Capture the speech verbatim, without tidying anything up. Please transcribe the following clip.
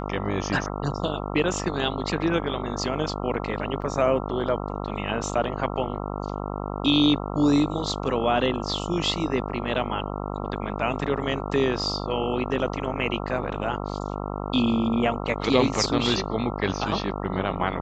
¿Qué me decís? Vieras que me da mucha risa que lo menciones porque el año pasado tuve la oportunidad de estar en Japón y pudimos probar el sushi de primera mano. Como te comentaba anteriormente, soy de Latinoamérica, ¿verdad? Y aunque aquí Perdón, hay perdón, Luis, sushi, ¿cómo que el ¿ah? sushi de primera mano?